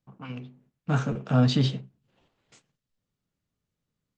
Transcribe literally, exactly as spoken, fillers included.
嗯，那很呃，谢谢。